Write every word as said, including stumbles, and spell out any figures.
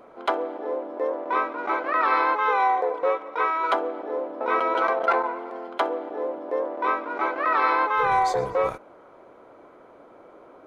In the butt.